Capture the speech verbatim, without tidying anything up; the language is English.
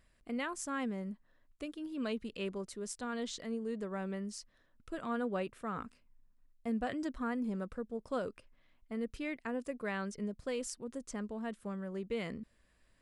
And now Simon, thinking he might be able to astonish and elude the Romans, put on a white frock, and buttoned upon him a purple cloak, and appeared out of the grounds in the place where the temple had formerly been.